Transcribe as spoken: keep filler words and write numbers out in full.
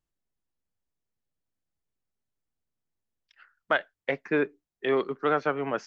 Bem, é que eu, eu por acaso já vi uma